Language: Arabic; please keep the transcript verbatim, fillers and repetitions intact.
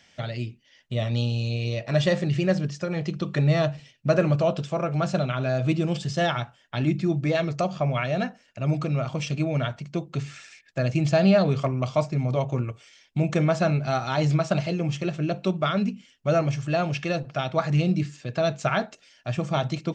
على ايه؟ يعني انا شايف ان في ناس بتستخدم تيك توك ان هي بدل ما تقعد تتفرج مثلا على فيديو نص ساعه على اليوتيوب بيعمل طبخه معينه، انا ممكن اخش اجيبه من على التيك توك في ثلاثين ثانيه ويلخص لي الموضوع كله. ممكن مثلا آه، عايز مثلا احل مشكله في اللابتوب عندي، بدل ما اشوف لها مشكله بتاعت واحد هندي في ثلاث ساعات اشوفها على التيك توك